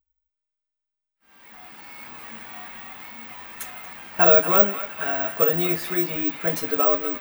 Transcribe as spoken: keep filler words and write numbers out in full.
Hello everyone, uh, I've got a new three D printer development